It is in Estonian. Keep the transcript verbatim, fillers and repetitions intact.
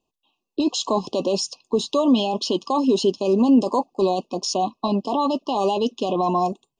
Üks kohtadest, kus tormijärgseid kahjusid veel mõnda kokku loetakse, on Käravete alevik Järvamaal.